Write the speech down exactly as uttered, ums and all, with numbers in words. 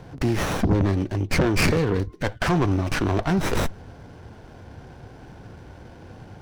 These women in turn shared a common maternal ancestor.